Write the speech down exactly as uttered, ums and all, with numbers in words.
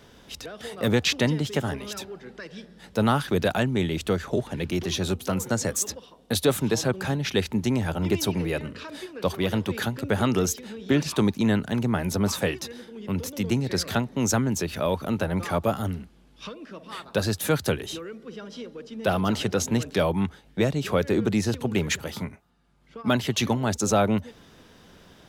Er wird ständig gereinigt. Danach wird er allmählich durch hochenergetische Substanzen ersetzt. Es dürfen deshalb keine schlechten Dinge herangezogen werden. Doch während du Kranke behandelst, bildest du mit ihnen ein gemeinsames Feld. Und die Dinge des Kranken sammeln sich auch an deinem Körper an. Das ist fürchterlich. Da manche das nicht glauben, werde ich heute über dieses Problem sprechen. Manche Qigong-Meister sagen,